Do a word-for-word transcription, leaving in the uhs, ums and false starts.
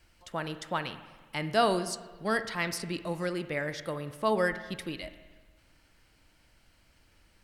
twenty twenty. And those weren't times to be overly bearish going forward, he tweeted.